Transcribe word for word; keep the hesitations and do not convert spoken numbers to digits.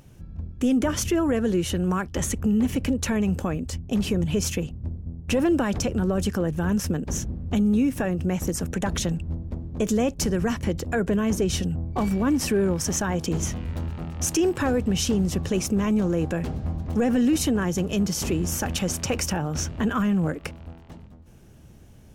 The Industrial Revolution marked a significant turning point in human history, driven by technological advancements and newfound methods of production. It led to the rapid urbanisation of once rural societies. Steam-powered machines replaced manual labour, revolutionising industries such as textiles and ironwork.